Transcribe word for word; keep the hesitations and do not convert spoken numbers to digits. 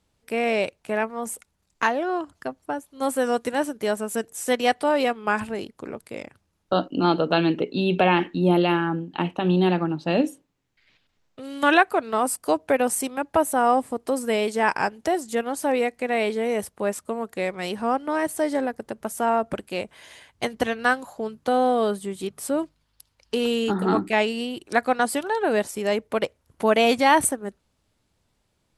que, que éramos algo capaz. No sé, no tiene sentido. O sea, se- sería todavía más ridículo que... To- No, totalmente. Y para, ¿y a la, a esta mina la conoces? No la conozco, pero sí me ha pasado fotos de ella antes. Yo no sabía que era ella y después como que me dijo, "Oh, no, es ella la que te pasaba porque entrenan juntos jiu-jitsu y como Ajá. que ahí la conocí en la universidad y por, por ella se me